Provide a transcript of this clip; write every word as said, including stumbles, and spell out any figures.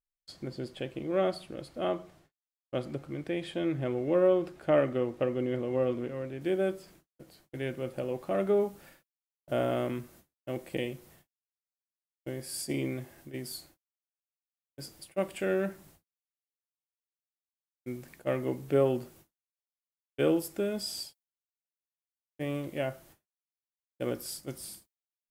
This is checking Rust, Rust up, Rust documentation, hello world, cargo, cargo new hello world, we already did it. Let's do it with hello cargo. Um, okay, we've seen these, this structure, and cargo build builds this. Okay, yeah. Yeah, let's let's